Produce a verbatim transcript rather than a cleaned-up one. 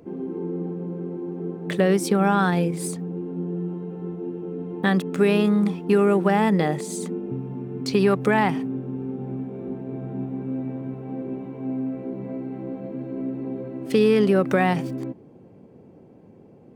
Close your eyes and bring your awareness to your breath. Feel your breath